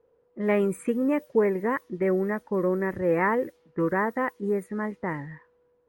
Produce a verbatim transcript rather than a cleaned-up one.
La insignia cuelga de una corona real dorada y esmaltada.